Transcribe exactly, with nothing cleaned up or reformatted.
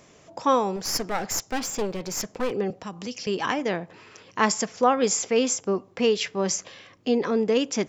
qualms about expressing their disappointment publicly either, as the florist's Facebook page was inundated